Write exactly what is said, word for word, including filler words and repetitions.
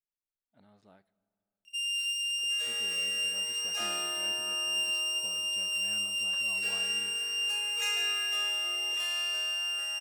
And I was like, it's super weird, but I just fucking made a joke of it because we just thought he'd joke around. I was like, oh, why are you?